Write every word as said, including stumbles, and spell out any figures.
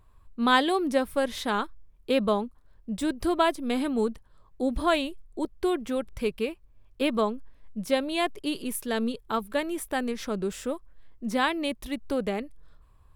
মালোম জাফর শাহ এবং যুদ্ধবাজ মেহমুদ উভয়ই উত্তর জোট থেকে এবং জামিয়াত ই ইসলামী আফগানিস্তানের সদস্য, যার নেতৃত্ব দেন